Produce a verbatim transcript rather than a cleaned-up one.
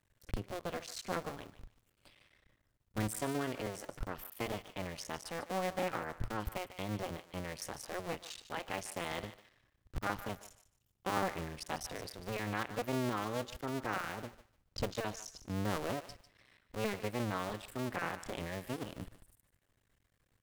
people that are struggling. When someone is a prophetic intercessor, or they are a prophet and an intercessor, which, like I said, prophets are intercessors. We are not given knowledge from God to just know it. We are given knowledge from God to intervene.